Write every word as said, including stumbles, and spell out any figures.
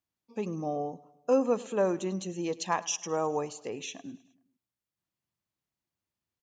shopping mall overflowed into the attached railway station.